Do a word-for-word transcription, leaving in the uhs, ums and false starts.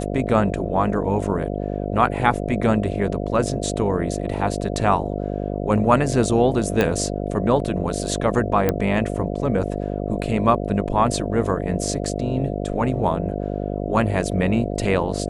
begun to wander over it, not half begun to hear the pleasant stories it has to tell. When one is as old as this, for Milton was discovered by a band from Plymouth who came up the Neponset River in sixteen twenty-one, one has many tales